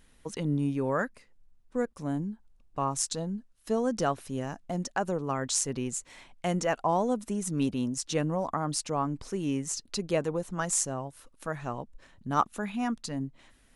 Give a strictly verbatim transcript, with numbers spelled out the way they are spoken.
in New York, Brooklyn, Boston, Philadelphia, and other large cities, and at all of these meetings General Armstrong pleased, together with myself, for help, not for Hampton,